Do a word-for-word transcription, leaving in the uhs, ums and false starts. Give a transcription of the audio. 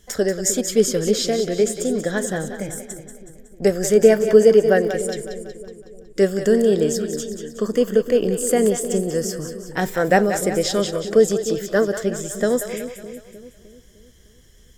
De vous situer sur l'échelle de l'estime grâce à un test, de vous aider à vous poser les bonnes questions, de vous donner les outils pour développer une saine estime de soi, afin d'amorcer des changements positifs dans votre existence